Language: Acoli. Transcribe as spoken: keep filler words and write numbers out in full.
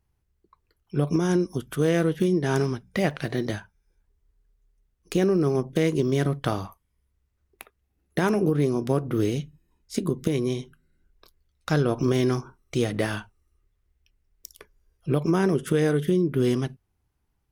Lok man ocwero cwiny dano matek adada, gin onongo pe gimito to, dano guringo bot dwe ci gupenye ka lok meno tye ada. Lok man ocwero cwiny dwe